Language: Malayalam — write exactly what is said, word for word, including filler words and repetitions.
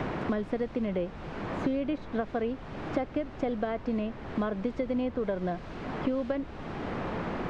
മത്സരത്തിനിടെ സ്വീഡിഷ് റഫറി ചക്കിർ ചെൽബാറ്റിനെ മർദ്ദിച്ചതിനെ തുടർന്ന് ക്യൂബൻ